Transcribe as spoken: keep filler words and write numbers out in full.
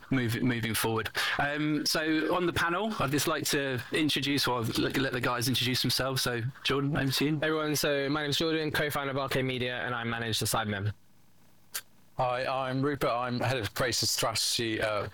moving moving forward. Um, so on the panel, I'd just like to introduce, or let, let the guys introduce themselves. So Jordan, over to you. Hey everyone, so my name is Jordan, co-founder of Arcade Media, and I manage the Sidemen. Hi, I'm Rupert. I'm head of creative strategy at